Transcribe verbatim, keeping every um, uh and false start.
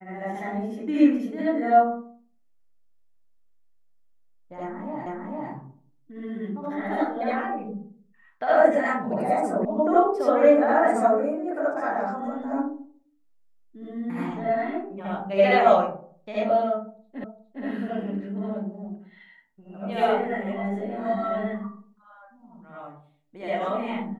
Là chị tìm chị biết được đâu. Trái à, trái à. Ừ, không phải là trái. Tớ sẽ ăn một trái sầu riêng không đúng, sầu riêng đó là sầu riêng chứ đâu phải là không quan tâm. Ừ, à, đấy. Nhờ, nghĩ ra rồi. Trái bơ. Đúng chưa? Dễ này là dễ này. Rồi, bây giờ đố nha.